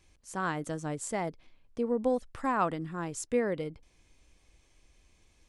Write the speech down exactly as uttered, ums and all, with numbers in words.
Besides, as I said, they were both proud and high-spirited.